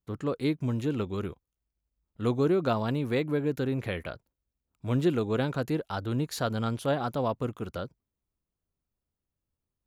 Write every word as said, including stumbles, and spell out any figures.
तातूंतलो एक म्हणजे लगोऱ्यो. लगोऱ्यो गांवांनी वेगवेगळे तरेन खेळटात. म्हणजे लगोऱ्यांखातीर आधुनीक साधनांचोय आतां वापर करतात.